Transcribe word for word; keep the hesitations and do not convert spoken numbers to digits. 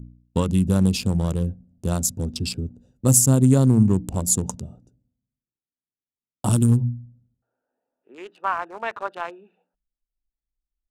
با دیدن شماره دست پاچه شد و سریعا اون رو پاسخ داد. الو؟ هیچ معلومه کجایی؟